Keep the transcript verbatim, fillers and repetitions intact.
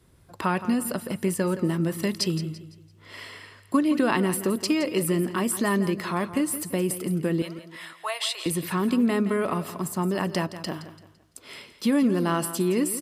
partners of episode number thirteen. Guðlaugur Einarsdóttir is an Icelandic harpist based in Berlin, where she is a founding member of Ensemble Adapter. During the last years,